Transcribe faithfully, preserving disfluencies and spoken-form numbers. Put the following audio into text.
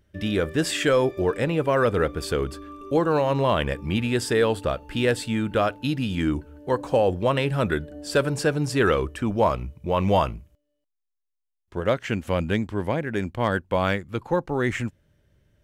D of this show or any of our other episodes, order online at media sales dot p s u dot e d u or call one eight hundred, seven seven zero, two one one one. Production funding provided in part by the Corporation